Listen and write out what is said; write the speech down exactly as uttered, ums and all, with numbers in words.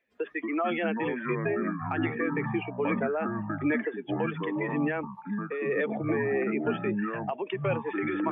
Ξεκινάω για να αντιληφθείτε, αν και ξέρετε εξίσου πολύ καλά την έκταση της πόλης και τι ζημιά ε, έχουμε υποστεί. Από εκεί πέρα, σε σύγκριση